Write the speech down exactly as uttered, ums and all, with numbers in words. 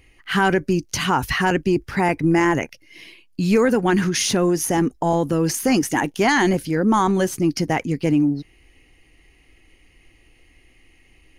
how to be tough, how to be pragmatic. You're the one who shows them all those things. Now, again, if you're a mom listening to that, you're getting